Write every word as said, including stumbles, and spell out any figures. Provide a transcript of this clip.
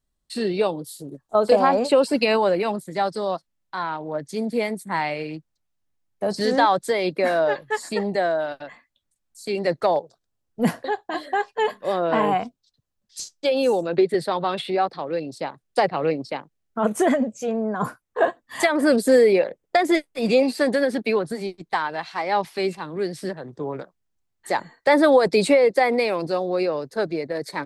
致用词，所以他 OK，修饰给我的用词叫做啊，我今天才得知知道这个新的新的 goal，呃，哎，建议我们彼此双方需要讨论一下，再讨论一下，好震惊哦。这样是不是有？但是已经是真的是比我自己打的还要非常润饰很多了。这样，但是我的确在内容中我有特别的强